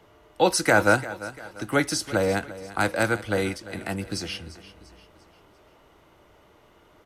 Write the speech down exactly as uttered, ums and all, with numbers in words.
Altogether, the greatest player I've ever played in any position.